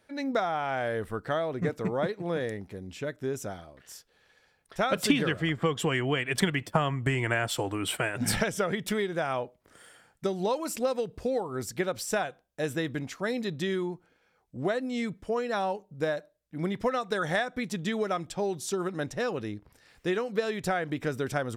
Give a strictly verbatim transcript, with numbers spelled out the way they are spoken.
Standing by for Carl to get the right link and check this out. Tom a Segura. Teaser for you folks while you wait. It's going to be Tom being an asshole to his fans. So he tweeted out, the lowest level poorers get upset as they've been trained to do when you point out that when you point out they're happy to do what I'm told servant mentality, they don't value time because their time is